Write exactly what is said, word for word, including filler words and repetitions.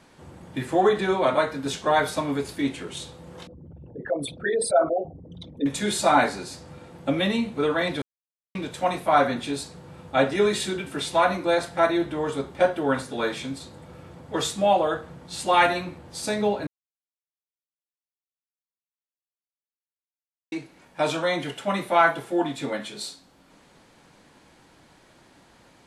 Before we do, I'd like to describe some of its features. It comes pre-assembled in two sizes. A mini with a range of fifteen to twenty-five inches, ideally suited for sliding glass patio doors with pet door installations, or smaller, sliding, single and has a range of twenty-five to forty-two inches.